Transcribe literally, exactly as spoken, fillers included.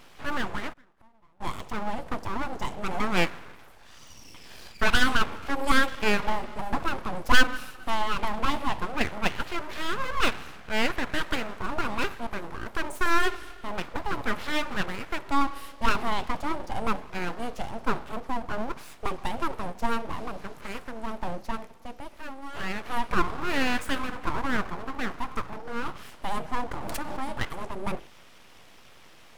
có mà quá dạ trong mấy cô cháu anh chị mình đâu ạ. Ở đây là không gian à, đường mình bước lên tầng trên thì đường đây thì cũng rộng rãi thông thoáng lắm nè. Đó, và ba tầng của mình á thì bằng gỗ cam xe thì mặt bước lên cầu thang mà đó ok. Và thì cô chú anh chị mình à, di chuyển cùng em Phương Ấn mình tiến lên tầng trên để mình khám phá không gian tầng trên chi tiết hơn nha. À, theo cổng à, sau năm cổ rồi cũng bắt đầu tiếp tục lên mới thì em Phương cũng chúc quý bạn gia đình mình